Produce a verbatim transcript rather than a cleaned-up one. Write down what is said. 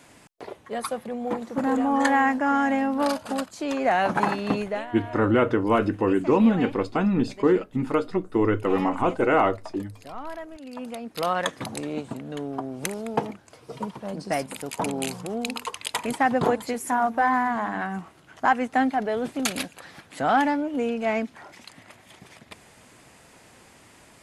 Я sofri muito por amor, agora eu vou curtir a vida. Відправляти владі повідомлення про стан міської інфраструктури та вимагати реакції. Chora, me liga, implora talvez de novo. Pede socorro. Quem sabe eu vou te salvar. Lava então de cabelos fininhos. Chora, me liga, implora.